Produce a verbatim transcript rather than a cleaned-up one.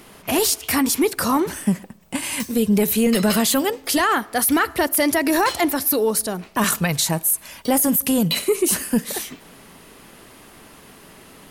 Echt? Kann ich mitkommen? Wegen der vielen Überraschungen? Klar, das Marktplatzcenter gehört einfach zu Ostern. Ach, mein Schatz, lass uns gehen.